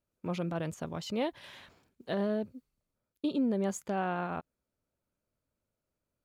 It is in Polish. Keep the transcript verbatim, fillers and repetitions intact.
Morzem Barentsa właśnie. I inne miasta